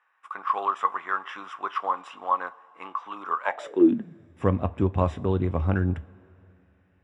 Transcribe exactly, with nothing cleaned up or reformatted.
controllers over here and choose which ones you want to include or exclude from up to a possibility of one hundred